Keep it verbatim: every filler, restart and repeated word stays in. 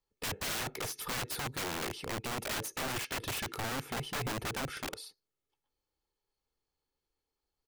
Der Park ist frei zugänglich und gilt als innerstädtische Grünfläche hinter dem Schloss.